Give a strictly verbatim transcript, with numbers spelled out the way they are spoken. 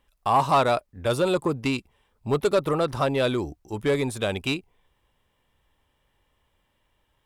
ఆహార, డజన్ల కొద్దీ ముతక తృణధాన్యాలు ఉపయోగించడానికి